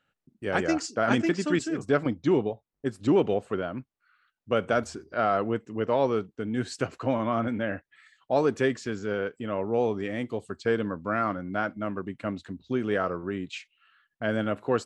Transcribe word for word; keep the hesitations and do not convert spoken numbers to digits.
Yeah, I yeah. Think, I mean, I fifty-three, so it's definitely doable. It's doable for them, but that's uh, with with all the the new stuff going on in there. All it takes is a you know a roll of the ankle for Tatum or Brown, and that number becomes completely out of reach. And then, of course,